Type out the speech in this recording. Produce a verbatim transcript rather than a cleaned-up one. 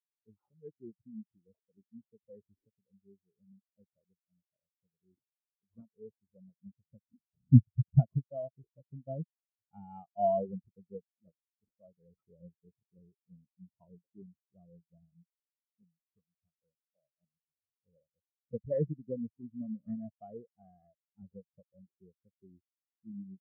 Historically, community work that is used to place a separate individual elements outside of N F L activities. Examples is when like intersection practice office second base, uh, or when people get like describe their A C Ls basically in, in college games rather than in training camp or whatever. So players who begin the season on the N F I uh, as a football into a fifty who use